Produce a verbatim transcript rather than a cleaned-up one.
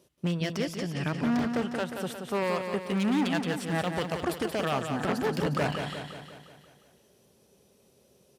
Менее ответственная работа? Мне только кажется, что это не менее ответственная работа, а просто это разная, просто другая.